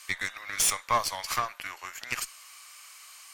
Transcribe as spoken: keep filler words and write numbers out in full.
et que nous ne sommes pas en train de revenir